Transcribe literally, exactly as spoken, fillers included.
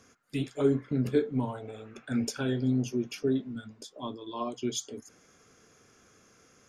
The open pit mining and tailings retreatment are the largest of them.